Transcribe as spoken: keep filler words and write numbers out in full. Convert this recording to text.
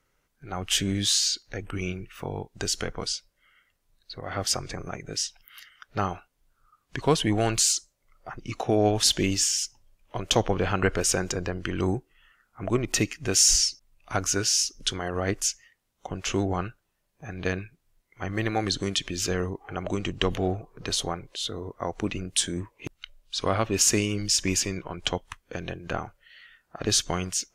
and I'll choose a green for this purpose. So I have something like this. Now, because we want an equal space on top of the one hundred percent and then below, I'm going to take this axis to my right, control one, and then my minimum is going to be zero, and I'm going to double this one, so I'll put in two. So I have the same spacing on top and then down. At this point,